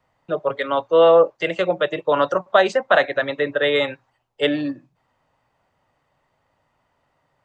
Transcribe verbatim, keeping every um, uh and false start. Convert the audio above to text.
No, porque no todo, tienes que competir con otros países para que también te entreguen el,